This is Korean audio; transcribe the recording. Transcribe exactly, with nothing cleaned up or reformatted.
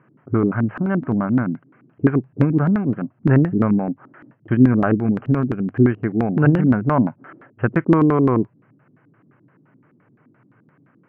그 한 삼 년 동안은 계속 공부를 하는 거죠. 네. 이건 뭐 주진우 라이브 뭐 채널도 좀 들으시고 네. 하시면서 재테크